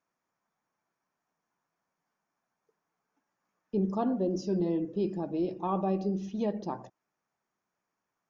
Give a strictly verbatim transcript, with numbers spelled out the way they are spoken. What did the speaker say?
Im konventionellen Pkw arbeiten vier Takte.